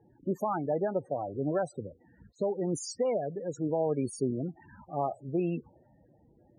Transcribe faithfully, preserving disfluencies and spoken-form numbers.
defined, identified, and the rest of it. So instead, as we've already seen, uh, the